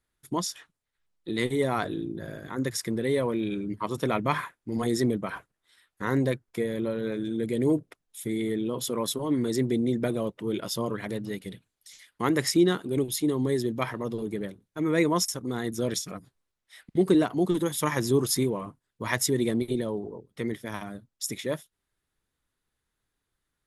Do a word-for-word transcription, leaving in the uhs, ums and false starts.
في مصر، اللي هي ال- عندك اسكندرية والمحافظات اللي على البحر مميزين بالبحر. عندك آه، ال- الجنوب في الأقصر وأسوان مميزين بالنيل بقى والط- والآثار والحاجات زي كده. وعندك سينا، جنوب سينا مميز بالبحر برضه والجبال. أما باقي مصر ما يتزار الصراحة. ممكن، لا ممكن تروح صراحة تزور سيوة. واحد سيوة دي جميلة وتعمل فيها استكشاف.